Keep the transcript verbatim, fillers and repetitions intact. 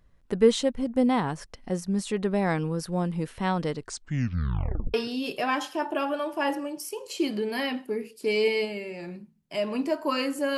The bishop had been asked, as Mister de Baron was one who found it expedient. E eu acho que a prova não faz muito sentido, né? Porque é muita coisa